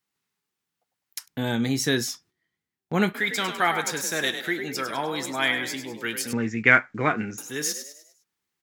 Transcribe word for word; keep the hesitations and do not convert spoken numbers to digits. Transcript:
Um, he says, one of Crete's own prophets has said it, Cretans are always liars, evil brutes, and lazy gluttons. This